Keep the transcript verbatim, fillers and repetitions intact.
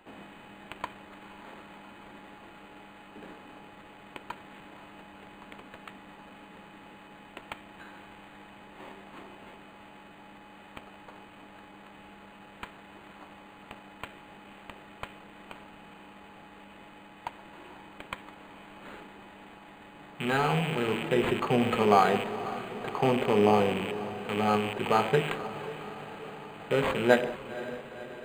Now we will place the contour line, the contour line around the graphic. First select